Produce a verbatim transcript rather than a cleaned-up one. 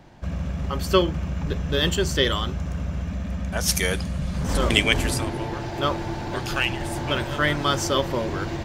I'm still... The, the engine stayed on. That's good. So, can you winch yourself over? Nope. Or crane yourself I'm gonna crane myself over.